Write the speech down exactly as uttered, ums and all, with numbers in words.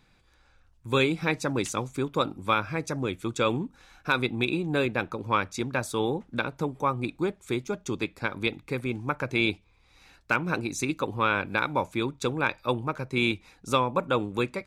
Với hai trăm mười sáu phiếu thuận và hai trăm mười phiếu chống, Hạ viện Mỹ nơi Đảng Cộng hòa chiếm đa số đã thông qua nghị quyết phế truất Chủ tịch Hạ viện Kevin McCarthy. Tám hạ nghị sĩ Cộng hòa đã bỏ phiếu chống lại ông McCarthy do bất đồng với cách